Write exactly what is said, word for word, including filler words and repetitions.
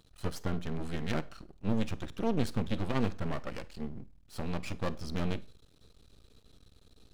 we wstępie mówiłem, jak mówić o tych trudnych, skomplikowanych tematach, jakim są na przykład zmiany